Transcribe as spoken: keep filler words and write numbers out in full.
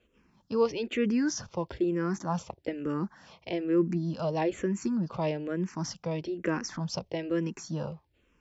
It was introduced for cleaners last September and will be a licensing requirement for security guards from September next year.